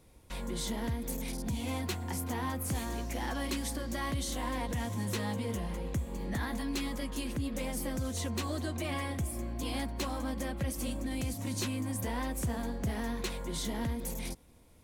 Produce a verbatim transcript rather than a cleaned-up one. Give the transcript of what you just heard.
Бежать, нет, остаться. Я говорил, что да, решай, обратно забирай. Не надо мне таких небес, я лучше буду без. Нет повода простить, но есть причины сдаться. Да, бежать.